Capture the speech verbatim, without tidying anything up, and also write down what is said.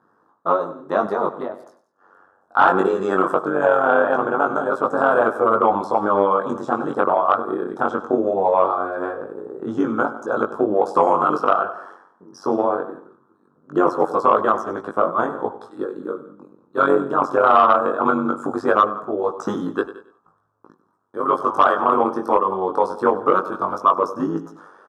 Ja, det har inte jag upplevt. Nej, men det, det är nog för att du är en av mina vänner. Jag tror att det här är för de som jag inte känner lika bra. Kanske på gymmet eller på stan eller sådär. Så ganska ofta så har jag ganska mycket för mig. Och jag, jag, jag är ganska ja, men, fokuserad på tid. Jag vill ofta tajma hur lång tid tar det att ta sig till jobbet utan med snabbast dit.